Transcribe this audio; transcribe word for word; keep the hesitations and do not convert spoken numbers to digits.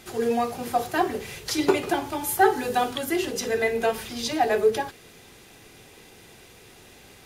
pour le moins confortable qu'il m'est impensable d'imposer, je dirais même d'infliger à l'avocat.